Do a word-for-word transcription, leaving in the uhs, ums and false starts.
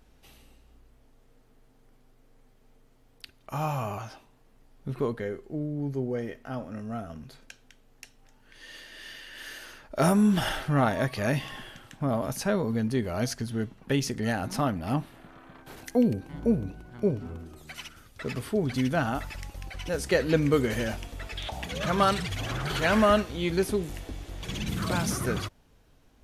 Ah, we've got to go all the way out and around. Um, right, okay. Well, I'll tell you what we're going to do, guys, because we're basically out of time now. Oh, oh, oh. But before we do that, let's get Limburger here. Come on. Come on, you little bastard.